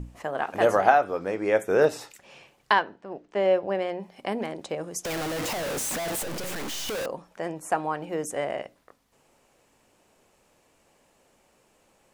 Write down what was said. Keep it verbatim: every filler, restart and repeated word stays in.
fill it out. I never have, but maybe after this. Um, the, the women and men, too, who stand on their toes, that's a different shoe than someone who's a